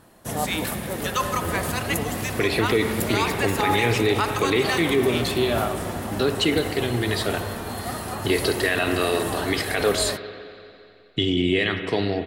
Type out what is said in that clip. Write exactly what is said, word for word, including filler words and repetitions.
Por ejemplo, mis compañeros del colegio, yo conocí a dos chicas que eran venezolanas. Y esto estoy hablando de dos mil catorce. Y eran como